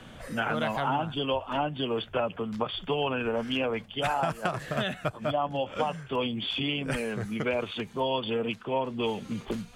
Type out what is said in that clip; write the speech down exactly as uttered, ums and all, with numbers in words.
No, no, Angelo, Angelo è stato il bastone della mia vecchiaia. Abbiamo fatto insieme diverse cose. Ricordo